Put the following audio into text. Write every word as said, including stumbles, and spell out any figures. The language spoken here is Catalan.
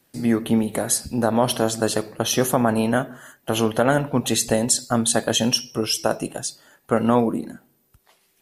bioquímiques de mostres d'ejaculació femenina resultaren consistents amb secrecions prostàtiques, però no orina.